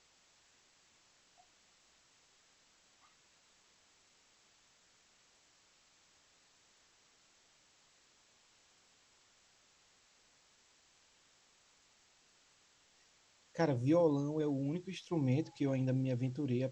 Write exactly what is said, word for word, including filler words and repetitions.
Cara, violão é o único instrumento que eu ainda me aventurei a